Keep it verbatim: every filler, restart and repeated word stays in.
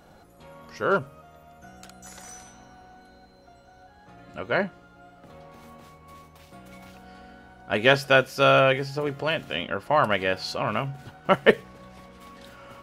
Sure. Okay. I guess that's, uh, I guess that's how we plant thing, or farm, I guess. I don't know. Alright.